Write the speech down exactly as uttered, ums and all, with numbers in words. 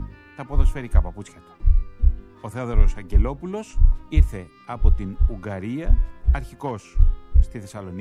τα ποδοσφαιρικά παπούτσια του. Ο Θεόδωρος Αγγελόπουλος ήρθε από την Ουγγαρία, αρχικώς στη Θεσσαλονίκη.